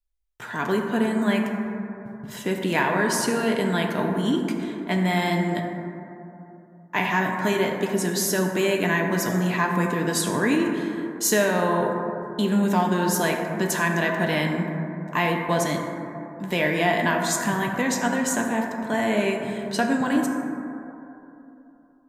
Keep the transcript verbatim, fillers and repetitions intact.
probably put in like fifty hours to it in like a week. And then I haven't played it because it was so big and I was only halfway through the story. So even with all those, like the time that I put in, I wasn't there yet. And I was just kind of like, there's other stuff I have to play. So I've been wanting to